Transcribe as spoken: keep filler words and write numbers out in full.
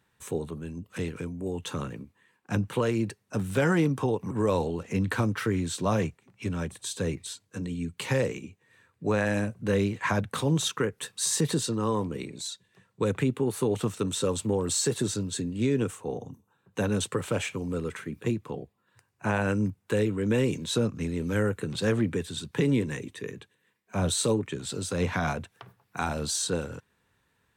for them in, in wartime and played a very important role in countries like the United States and the U K, where they had conscript citizen armies, where people thought of themselves more as citizens in uniform than as professional military people. And they remain, certainly the Americans, every bit as opinionated as soldiers as they had as uh,